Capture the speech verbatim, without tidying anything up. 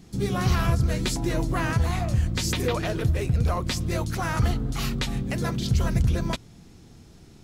Be like highs, man, you still rhyming, still elevating, dog, you still climbing, and I'm just trying to clear my